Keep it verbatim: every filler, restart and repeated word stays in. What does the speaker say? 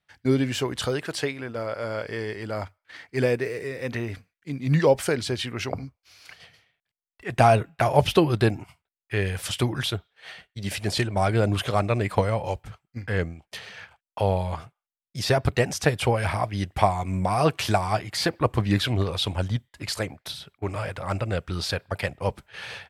noget af det, vi så i tredje kvartal, eller, øh, eller, eller er det, er det en, en ny opfattelse af situationen? Der er, der er opstået den øh, forståelse i de finansielle markeder, at nu skal renterne ikke højere op. Mm. Øhm, og især på dansk territorie har vi et par meget klare eksempler på virksomheder, som har lidt ekstremt under, at renterne er blevet sat markant op.